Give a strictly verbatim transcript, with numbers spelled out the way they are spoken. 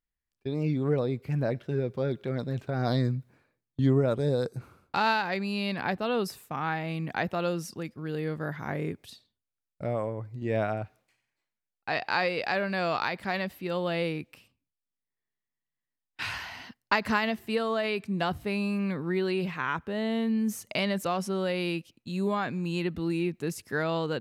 Didn't you really connect to the book during the time you read it? Uh, I mean, I thought it was fine. I thought it was like really overhyped. Oh, yeah. I, I, I don't know. I kind of feel like I kind of feel like nothing really happens. And it's also like, you want me to believe this girl that